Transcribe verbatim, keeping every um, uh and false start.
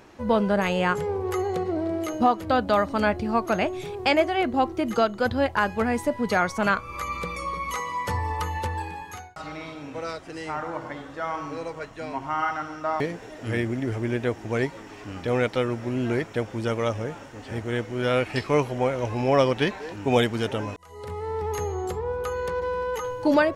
বন্দনাইয়া ভক্ত দৰ্শনাৰ্থীসকলে এনেদৰে ভক্তিত গদগদ হৈ আগবঢ়াইছে পূজা অৰ্চনা হেৰি বুলি ভাবিলে তেওঁ কুমাৰীক তেওঁৰ এটা ৰূপ বুলি লৈ তেওঁ পূজা কৰা হয় সেই কৰি পূজাৰ শেষৰ সময় হোমৰ আগতে কুমাৰী পূজাটো আমাৰ কুমাৰী